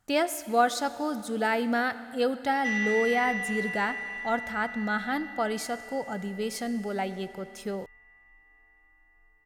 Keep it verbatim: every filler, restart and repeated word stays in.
त्यस वर्षको जुलाईमा, एउटा लोया जिर्गा अर्थात् महान परिषदको अधिवेशन बोलाइएको थियो।